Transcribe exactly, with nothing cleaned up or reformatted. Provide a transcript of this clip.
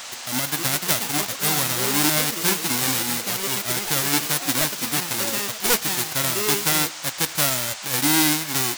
amma duk da haka kuma akwai wahalhalu na canjin yanayi wato a cewar shafi na cibiyar kalandar a kowace shekara kusan ekata ɗari